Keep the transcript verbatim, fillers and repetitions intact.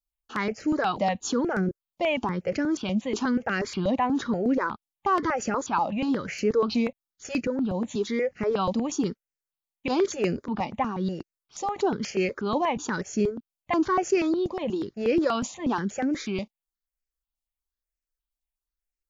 还粗鲁的凶猛，被逮的张贤自称把蛇当宠物养，大大小小约有十多只，其中有几只还有毒性。远景不敢大意，搜证时格外小心，但发现衣柜里也有饲养箱时，